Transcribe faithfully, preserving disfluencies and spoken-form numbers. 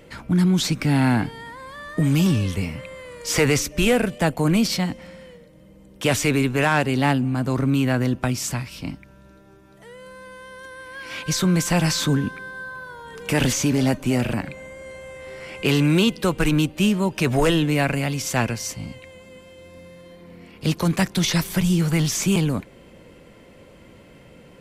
Una música humilde, se despierta con ella, que hace vibrar el alma dormida del paisaje. Es un mesar azul que recibe la tierra, el mito primitivo que vuelve a realizarse. El contacto ya frío del cielo